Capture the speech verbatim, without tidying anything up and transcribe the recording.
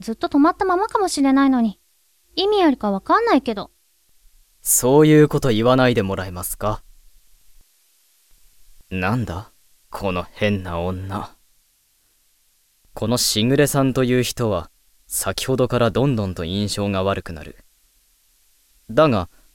ずっと止まったままかもしれないのに、意味あるかわかんないけど。そういうこと言わないでもらえますか。なんだこの変な女。このしぐれさんという人は先ほどからどんどんと印象が悪くなる。だが